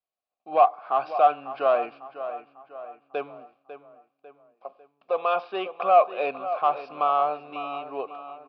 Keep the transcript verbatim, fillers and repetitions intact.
What Hassan Drive? Them, them, them, Temasek Club and Hasmani Road.